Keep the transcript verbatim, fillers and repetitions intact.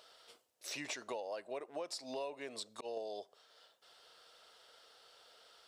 future goal? Like, what what's Logan's goal